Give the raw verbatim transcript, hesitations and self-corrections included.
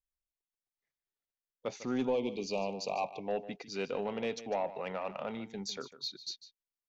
A three-legged design is optimal because it eliminates wobbling on uneven surfaces.